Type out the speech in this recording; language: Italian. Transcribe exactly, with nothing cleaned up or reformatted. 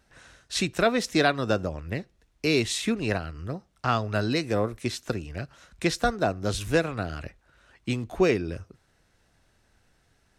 Si travestiranno da donne e si uniranno a un'allegra orchestrina che sta andando a svernare in quel